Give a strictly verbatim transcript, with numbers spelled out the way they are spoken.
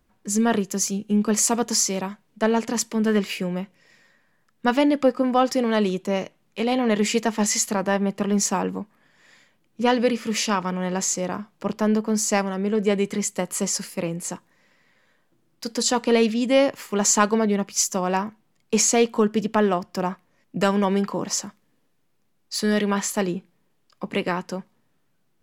smarritosi in quel sabato sera dall'altra sponda del fiume, ma venne poi coinvolto in una lite e lei non è riuscita a farsi strada e metterlo in salvo. Gli alberi frusciavano nella sera, portando con sé una melodia di tristezza e sofferenza. Tutto ciò che lei vide fu la sagoma di una pistola e sei colpi di pallottola da un uomo in corsa. Sono rimasta lì, ho pregato.